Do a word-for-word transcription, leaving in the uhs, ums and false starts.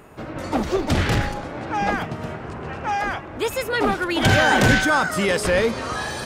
This is my margarita. Good job, T S A.